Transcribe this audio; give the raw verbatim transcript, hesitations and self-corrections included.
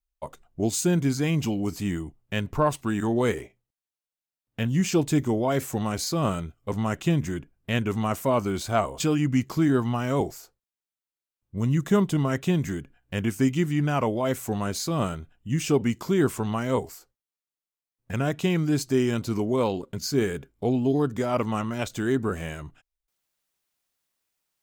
will send his angel with you, and prosper your way. And you shall take a wife for my son, of my kindred, and of my father's house shall you be clear of my oath. When you come to my kindred, and if they give you not a wife for my son, you shall be clear from my oath. And I came this day unto the well, and said, O Lord God of my master Abraham,